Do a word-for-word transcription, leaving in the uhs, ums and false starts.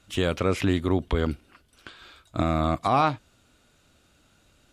те отраслей группы А,